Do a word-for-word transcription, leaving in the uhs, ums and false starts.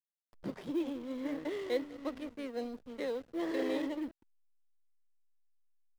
Spooky. It's spooky season too.